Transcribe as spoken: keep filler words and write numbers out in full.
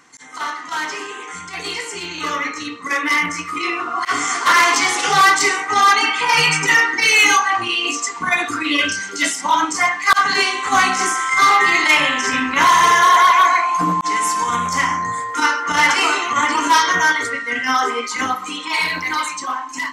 Fuck buddy, don't need a C D or a deep romantic view. I just want to fornicate, don't feel the need to procreate. Just want a coupling coitus ovulating. I just want a fuck buddy, who's not the knowledge with the knowledge of the end.